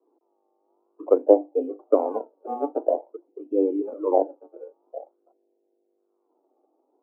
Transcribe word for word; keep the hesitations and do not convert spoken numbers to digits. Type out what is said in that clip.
I contesti e lo sono sono sapessi degli aerei della loro